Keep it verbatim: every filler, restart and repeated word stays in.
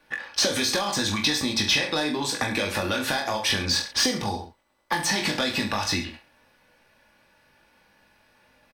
So for starters, we just need to check labels and go for low-fat options. Simple. And take a bacon butty.